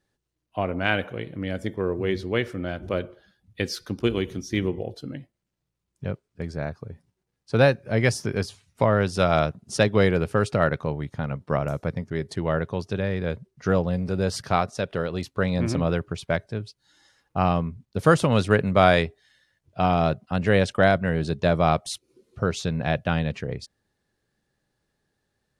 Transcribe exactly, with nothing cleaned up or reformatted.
automatically. I mean, I think we're a ways away from that, but it's completely conceivable to me. Yep, exactly. So that, I guess, as far as uh, segue to the first article we kind of brought up, I think we had two articles today to drill into this concept, or at least bring in mm-hmm. some other perspectives. Um, the first one was written by uh, Andreas Grabner, who's a DevOps person at Dynatrace.